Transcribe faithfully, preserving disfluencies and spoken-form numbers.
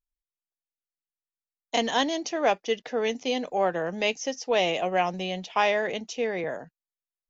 An uninterrupted Corinthian order makes its way around the entire interior.